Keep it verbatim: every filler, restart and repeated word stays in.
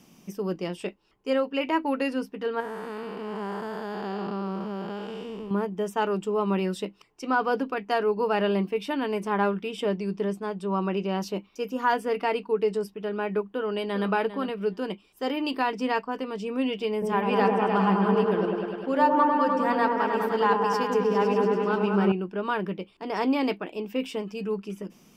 કેસો વધ્યા છે। ત્યારે ઉપલેટા કોટેજ હોસ્પિટલમાં ધસારો જોવા મળ્યો છે, જેમાં વધુ પડતા રોગો, વાયરલ ઇન્ફેક્શન અને ઝાડા ઉલટી, શરદી, ઉધરસના જોવા મળી રહ્યા છે। જેથી હાલ સરકારી કોટેજ હોસ્પિટલમાં ડોક્ટરોને નાના બાળકો અને વૃદ્ધોને શરીરની કાળજી રાખવા તેમજ ઇમ્યુનિટીને જાળવી રાખવા બહાર ન નીકળવા, ખોરાકમાં ખૂબ ધ્યાન આપવાની સલાહ આપી છે, જેથી આવી ઋતુમાં બીમારીનું પ્રમાણ ઘટે અને અન્યને પણ ઇન્ફેક્શનથી રોકી શકે।